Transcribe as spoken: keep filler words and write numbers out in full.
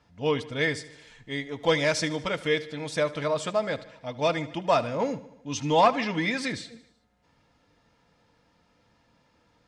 dois, três, e conhecem o prefeito, tem um certo relacionamento. Agora, em Tubarão, os nove juízes...